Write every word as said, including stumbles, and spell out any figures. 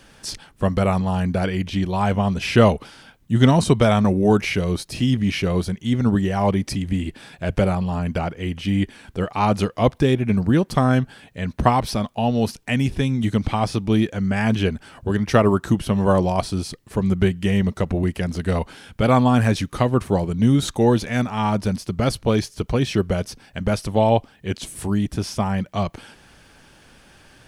from bet online dot a g live on the show. You can also bet on award shows, T V shows, and even reality T V at bet online dot a g. Their odds are updated in real time and props on almost anything you can possibly imagine. We're going to try to recoup some of our losses from the big game a couple weekends ago. BetOnline has you covered for all the news, scores, and odds, and it's the best place to place your bets. And best of all, it's free to sign up.